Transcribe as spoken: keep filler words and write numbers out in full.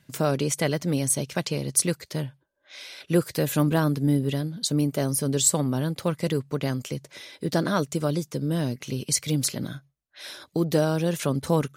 förde istället med sig kvarterets lukter. Lukter från brandmuren som inte ens under sommaren torkade upp ordentligt utan alltid var lite möglig i skrymslena. Odörer från tork